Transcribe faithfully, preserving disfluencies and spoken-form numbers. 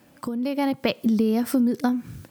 Grundlæggerne bag Lærer Formidler